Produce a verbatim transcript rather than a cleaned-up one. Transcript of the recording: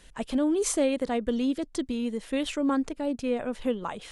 I can only say that I believe it to be the first romantic idea of her life.